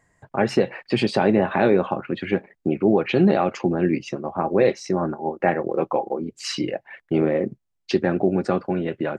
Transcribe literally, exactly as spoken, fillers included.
而且就是小一点，还有一个好处就是，你如果真的要出门旅行的话，我也希望能够带着我的狗狗一起，因为这边公共交通也比较